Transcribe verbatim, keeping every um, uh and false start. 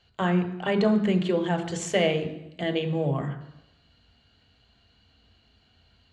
I, I don't think you'll have to say any more.